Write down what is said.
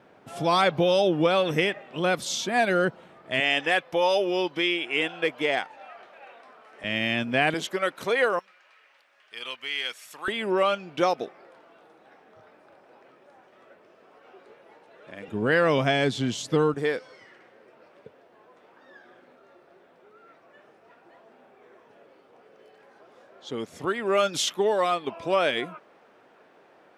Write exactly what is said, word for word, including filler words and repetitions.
Fly ball well hit left center, and that ball will be in the gap. And that is going to clear him. It'll be a three-run double. And Guerrero has his third hit. So three-run score on the play.